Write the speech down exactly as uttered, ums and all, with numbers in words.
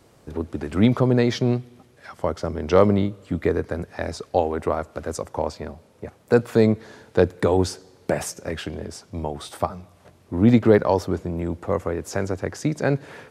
It would be the dream combination. For example, in Germany, you get it then as all-wheel drive, but that's of course, you know, yeah, that thing that goes best actually is most fun. Really great also with the new perforated SensorTech seats, and